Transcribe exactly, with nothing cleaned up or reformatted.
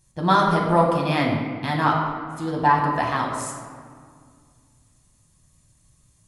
The mob had broken in and up through the back of the house.